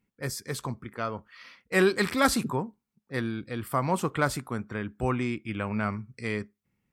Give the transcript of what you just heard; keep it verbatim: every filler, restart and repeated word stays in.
es, es complicado. El, el clásico, el, el famoso clásico entre el Poli y la UNAM, eh,